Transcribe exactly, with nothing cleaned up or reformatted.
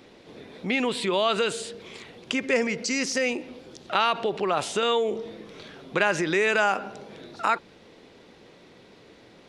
minuciosas que permitissem à população brasileira